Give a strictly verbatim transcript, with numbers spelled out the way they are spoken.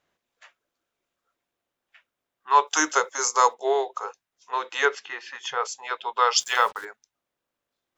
Ну ты-то пиздаболка, ну детские сейчас нету дождя блин.